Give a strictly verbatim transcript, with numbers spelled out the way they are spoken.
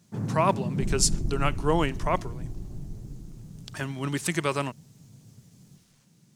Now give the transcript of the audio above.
problem because they're not growing properly. And when we think about that on